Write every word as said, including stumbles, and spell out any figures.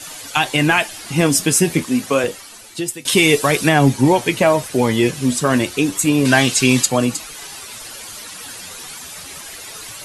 I, and not him specifically, but just a kid right now who grew up in California, who's turning eighteen, nineteen, twenty.